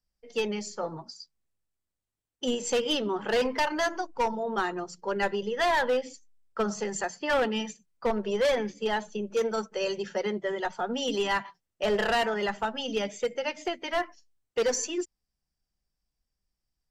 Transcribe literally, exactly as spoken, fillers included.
quiénes somos. Y seguimos reencarnando como humanos, con habilidades, con sensaciones, con vivencias, sintiéndote el diferente de la familia, el raro de la familia, etcétera, etcétera, pero sin